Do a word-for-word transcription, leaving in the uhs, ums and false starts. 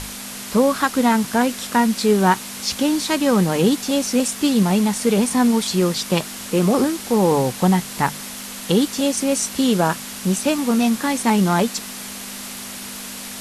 東博覧会期間中は試験車両の エイチエスエスティーゼロさん を使用してデモ運行を行った。エイチエスエスティー はにせんごねん開催の愛知